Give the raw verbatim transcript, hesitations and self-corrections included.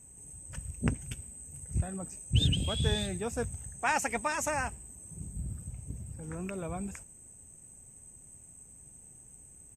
Cuate, Joseph. ¡Pasa, qué pasa! Saludando a la banda.